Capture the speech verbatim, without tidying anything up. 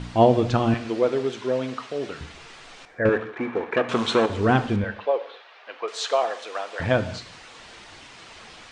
All the time, the weather was growing colder. Eric's people kept themselves wrapped in their cloaks and put scarves around their heads.